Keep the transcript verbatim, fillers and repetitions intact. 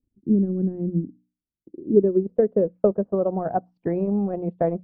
you know, when I'm, you know, we start to focus a little more upstream when you're starting